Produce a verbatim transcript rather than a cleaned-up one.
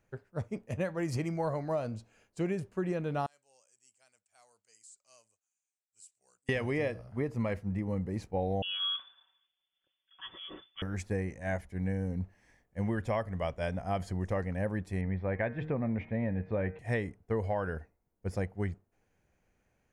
right? And everybody's hitting more home runs. So it is pretty undeniable the kind of power base of the sport. Yeah, we had uh, we had somebody from D one baseball on Thursday afternoon, and we were talking about that. And obviously, we're talking to every team. He's like, I just don't understand. It's like, hey, throw harder. But it's like we